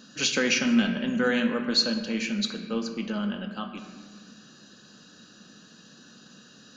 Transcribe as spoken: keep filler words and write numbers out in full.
Registration and invariant representations could both be done in a computational.